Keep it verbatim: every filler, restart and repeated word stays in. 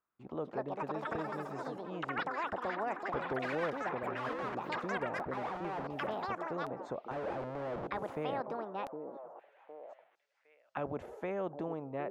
You look into this business, this is easy. But the work, but the work that I have to do that, when it gives me that fulfillment, so I, I know I would, I would fail. fail doing that. I would fail doing that